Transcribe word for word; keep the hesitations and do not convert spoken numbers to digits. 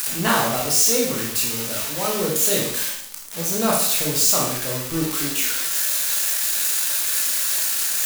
Now that a savory tune that one would think was enough to turn the stomach of a brute creature.